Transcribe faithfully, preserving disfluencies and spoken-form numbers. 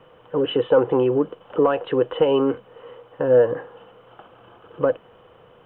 which is something you would like to attain, uh, but